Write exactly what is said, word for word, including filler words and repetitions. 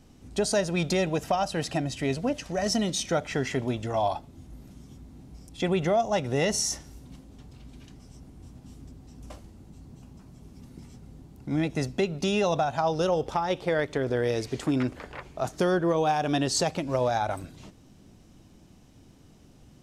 Just as we did with phosphorus chemistry, is which resonance structure should we draw? Should we draw it like this? We make this big deal about how little pi character there is between a third row atom and a second row atom.